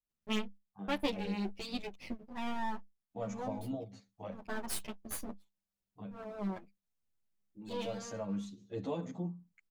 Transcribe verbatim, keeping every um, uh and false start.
Ouais. Je crois que c'est le pays le plus grand Ouais, je au crois, monde au monde. Ouais. par la superficie. Ouais. Ouais, ouais. Et Donc, ouais, c'est la euh, Russie. Et toi, du coup?